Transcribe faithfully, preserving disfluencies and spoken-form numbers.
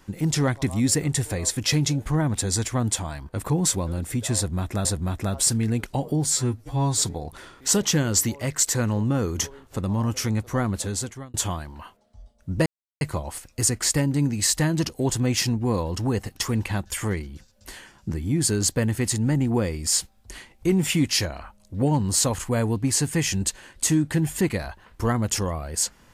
An interactive user interface for changing parameters at runtime. Of course, well-known features of MATLAB of MATLAB Simulink are also possible, such as the external mode for the monitoring of parameters at runtime. Beckhoff is extending the standard automation world with TwinCAT three. The users benefit in many ways. In future, one software will be sufficient to configure, parameterize,